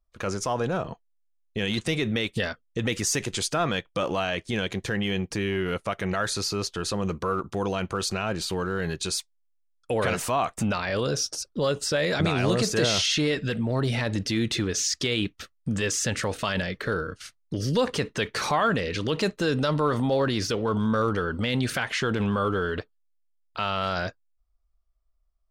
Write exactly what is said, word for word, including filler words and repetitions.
because it's all they know. You know, you'd think it'd make yeah. it'd make you sick at your stomach, but like, you know, it can turn you into a fucking narcissist or some of the borderline personality disorder, and it just or kind of fucked. Nihilist, let's say. I mean, Nihilist, look at the yeah. shit that Morty had to do to escape this central finite curve. Look at the carnage. Look at the number of Mortys that were murdered, manufactured and murdered. Uh,